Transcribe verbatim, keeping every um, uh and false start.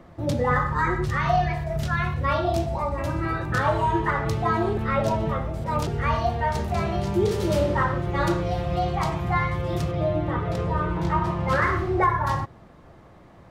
Belakang, I am Ashraf. My name is Anama. I am Pakistani. I am Pakistani. I am Pakistani. We play in Pakistan. We play in Pakistan. We play in Pakistan. Pakistan Zindabad.